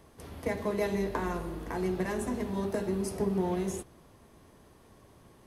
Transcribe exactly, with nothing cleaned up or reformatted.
que acolhe a, a, a lembrança remota de uns pulmões